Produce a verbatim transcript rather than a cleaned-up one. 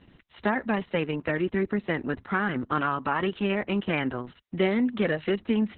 Start by saving thirty-three percent with Prime on all body care and candles. Then get a fifteen